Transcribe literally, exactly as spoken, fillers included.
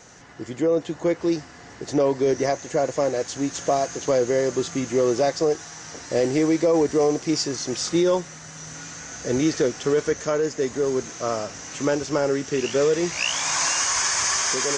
If you're drilling too quickly, it's no good. You have to try to find that sweet spot. That's why a variable speed drill is excellent. And here we go. We're drilling a piece of some steel. And these are terrific cutters. They drill with uh, tremendous amount of repeatability. They're going to